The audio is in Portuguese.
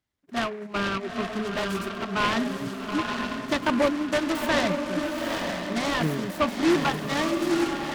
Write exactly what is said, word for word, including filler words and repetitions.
Para uma oportunidade de trabalho que acabou não dando certo, né, Sim. assim, sofri bastante